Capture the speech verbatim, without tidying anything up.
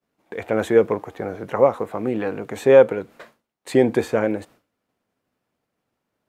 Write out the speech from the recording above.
está en la ciudad por cuestiones de trabajo, de familia, lo que sea, pero siente esa necesidad.